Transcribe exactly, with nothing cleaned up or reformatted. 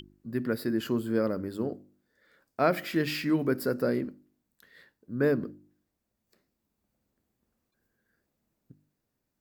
déplacer des choses vers la maison. Af ksheyesh shiur betzataim, même